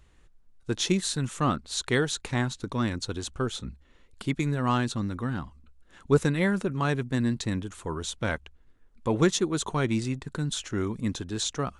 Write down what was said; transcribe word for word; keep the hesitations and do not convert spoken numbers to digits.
The chiefs in front scarce cast a glance at his person, keeping their eyes on the ground, with an air that might have been intended for respect, but which it was quite easy to construe into distrust.